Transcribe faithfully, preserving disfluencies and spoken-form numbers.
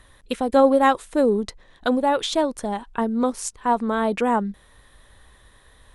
If I go without food and without shelter, I must have my dram.